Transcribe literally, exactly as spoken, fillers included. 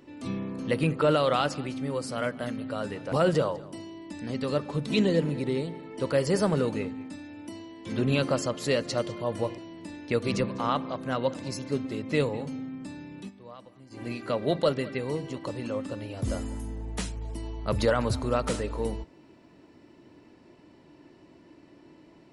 लेकिन कल और आज के बीच में वो सारा टाइम निकाल देता। भल जाओ, नहीं तो अगर खुद की नजर में गिरे तो कैसे संभलोगे। दुनिया का सबसे अच्छा तोहफा वक्त, क्योंकि जब आप अपना वक्त किसी को देते हो तो आप अपनी जिंदगी का वो पल देते हो जो कभी लौट कर नहीं आता। अब जरा मुस्कुरा कर देखो।